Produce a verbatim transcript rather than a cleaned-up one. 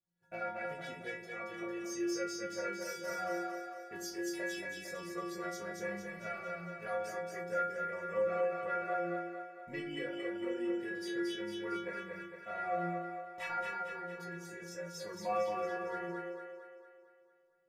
Um, I think you picked probably in C S S because uh, it's it's catchy and sells books and that sort of thing. Uh, you know, obviously it's that I don't know about it, but uh, maybe a, a really good description would have been uh, pattern-oriented C S S or modular-oriented.